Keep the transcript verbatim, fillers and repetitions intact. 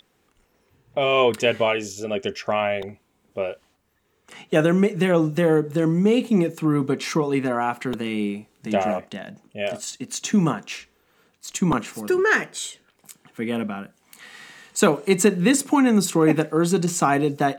Oh, dead bodies isn't like they're trying, but yeah, they're they're they're they're making it through, but shortly thereafter they they Die. drop dead. Yeah, it's it's too much. It's too much for it's them. Too much. Forget about it. So it's at this point in the story that Urza decided that